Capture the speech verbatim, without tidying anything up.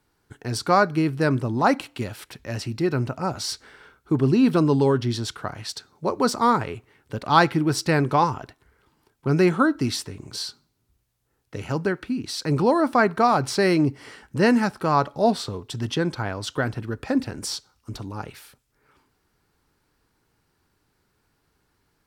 as God gave them the like gift as he did unto us, who believed on the Lord Jesus Christ, what was I, that I could withstand God? When they heard these things, they held their peace, and glorified God, saying, Then hath God also to the Gentiles granted repentance unto life.